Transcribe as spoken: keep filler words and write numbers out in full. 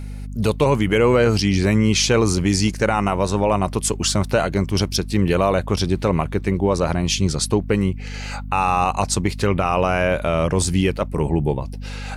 Do toho výběrového řízení šel s vizí, která navazovala na to, co už jsem v té agentuře předtím dělal jako ředitel marketingu a zahraničních zastoupení a, a co bych chtěl dále rozvíjet a prohlubovat.